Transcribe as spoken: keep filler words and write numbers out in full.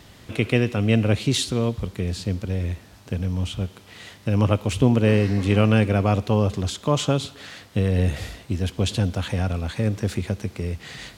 Que quede también registro, porque siempre tenemos, tenemos la costumbre en Girona de grabar todas las cosas eh, y después chantajear a la gente. Fíjate que